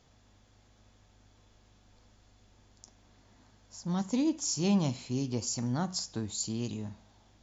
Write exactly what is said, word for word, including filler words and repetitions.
смотреть сеня федя семнадцатую серию